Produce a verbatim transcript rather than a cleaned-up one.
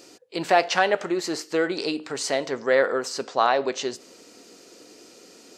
In fact, China produces thirty-eight percent of rare earth supply, which is